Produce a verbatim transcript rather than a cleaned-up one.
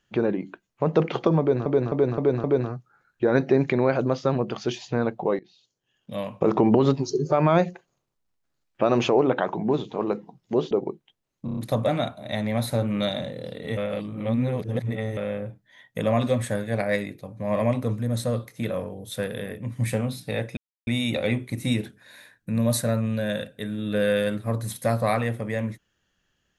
جنريك، فانت بتختار ما بينها بينها بينها بينها بينها يعني انت يمكن واحد مثلا ما بتغسلش اسنانك كويس، اه. فالكومبوزيت مش هينفع معاك. فانا مش هقول لك على الكومبوزيت، هقول لك بص ده جود. طب انا يعني مثلا آه، لو آه، الامالجم شغال عادي، طب ما هو الامالجم ليه مساوئ كتير او سي... مش هنقول سيئات، ليه عيوب كتير. انه مثلا آه، ال- الهاردنس بتاعته عاليه فبيعمل